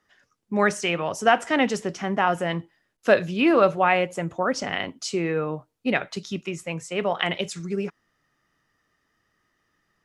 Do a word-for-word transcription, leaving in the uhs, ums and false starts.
more stable. So that's kind of just the ten thousand foot view of why it's important to, you know, to keep these things stable. And it's really